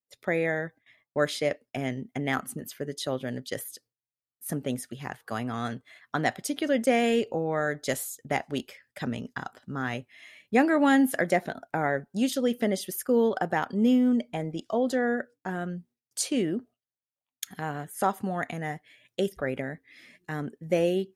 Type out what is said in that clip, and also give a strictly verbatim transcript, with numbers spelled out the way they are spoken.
prayer, worship, and announcements for the children of just some things we have going on on that particular day or just that week coming up. My younger ones are definitely are usually finished with school about noon, and the older um, two, uh, sophomore and a eighth grader, um, they